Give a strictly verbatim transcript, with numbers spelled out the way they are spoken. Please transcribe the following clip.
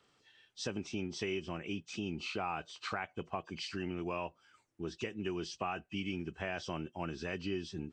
seventeen saves on eighteen shots, tracked the puck extremely well, was getting to his spot, beating the pass on, on his edges and